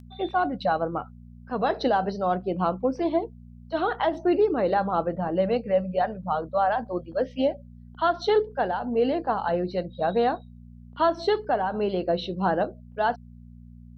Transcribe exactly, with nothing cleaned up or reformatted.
के साथ ऋचा वर्मा। खबर जिला बिजनौर के धामपुर से है, जहां एसपीडी महिला महाविद्यालय में गृह विज्ञान विभाग द्वारा दो दिवसीय हस्तशिल्प कला मेले का आयोजन किया गया। हस्तशिल्प कला मेले का शुभारंभ